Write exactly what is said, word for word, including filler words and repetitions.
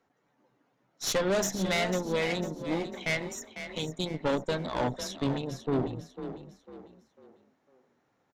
Shirtless man wearing blue pants painting bottom of swimming pool.